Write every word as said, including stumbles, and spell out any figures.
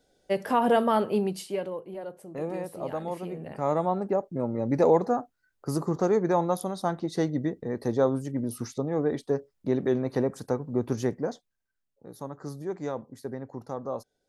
E, kahraman imaj yara- yaratıldı Evet, diyorsun adam yani orada bir filmde. kahramanlık yapmıyor mu ya? Bir de orada kızı kurtarıyor, bir de ondan sonra sanki şey gibi, e, tecavüzcü gibi suçlanıyor ve işte gelip eline kelepçe takıp götürecekler. E, sonra kız diyor ki ya işte beni kurtardı aslında.